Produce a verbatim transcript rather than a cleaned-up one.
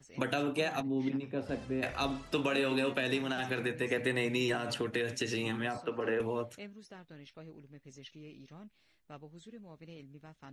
But अब क्या, अब वो भी नहीं कर सकते, अब तो बड़े हो गए, वो पहले ही मना कर देते, कहते नहीं नहीं यहाँ छोटे बच्चे चाहिए हमें, आप तो बड़े हो बहुत. امروز در دانشگاه علوم پزشکی ایران و با حضور معاون علمی و